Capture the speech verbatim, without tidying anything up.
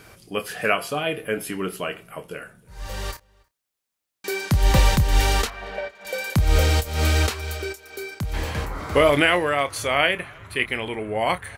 let's head outside and see what it's like out there. Well, now we're outside taking a little walk.